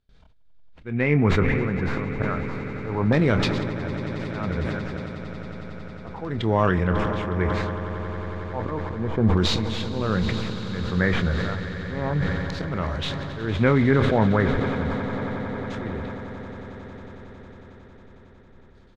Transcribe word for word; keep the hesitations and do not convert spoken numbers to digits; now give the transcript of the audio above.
The name was appealing to some parents. There were many autistic parents who found it offensive. According to R E in a press release, although clinicians receive similar and consistent information at and seminars, there is no uniform way patients